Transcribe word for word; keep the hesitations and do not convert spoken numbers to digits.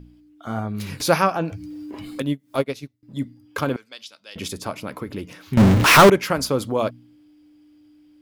Um, so how and and you, I guess you you kind of mentioned that there just to touch on that quickly. Hmm. How do transfers work?